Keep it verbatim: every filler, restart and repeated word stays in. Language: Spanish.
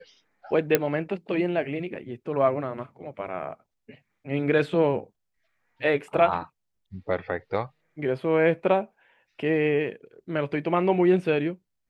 Pues de momento estoy en la clínica y esto lo hago nada más como para un ingreso extra, Ah, perfecto. ingreso extra que me lo estoy tomando muy en serio.